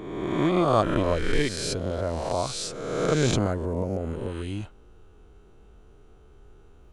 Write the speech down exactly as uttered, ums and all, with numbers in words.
This is my room.